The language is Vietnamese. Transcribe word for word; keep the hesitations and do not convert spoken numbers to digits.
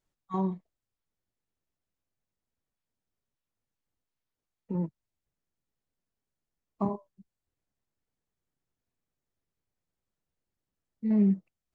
Ờ. Ừ. Ờ. Ừ.